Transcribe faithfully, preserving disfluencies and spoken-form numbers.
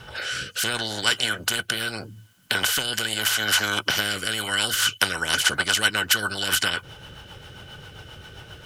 He'll let you dip in and solve any issues you have anywhere else in the roster, because right now Jordan Love's not